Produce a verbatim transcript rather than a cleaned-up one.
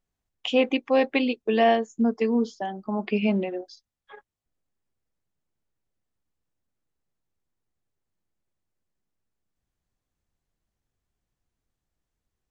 ¿Qué tipo de películas no te gustan? ¿Cómo qué géneros?